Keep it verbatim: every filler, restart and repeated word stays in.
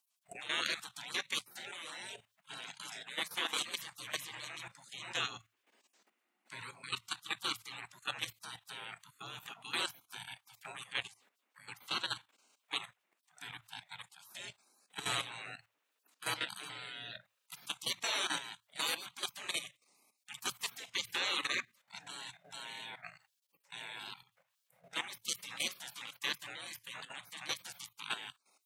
una pequeña pestaña ahí, no estoy bien, se tiene que seguir empujando. Pero esta trata de estar empujando esto, te empujó de favor, te está mejor, mejor toda. Bueno, pero pero que sí. Esta trata, yo he visto esto de, este pescado de rap, de, de, de mis testinistas, de mis testinistas, de mis testinistas,